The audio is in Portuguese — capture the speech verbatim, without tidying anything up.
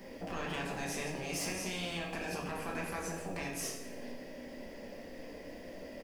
o projeto desses mísseis e utilizou para poder fazer foguetes.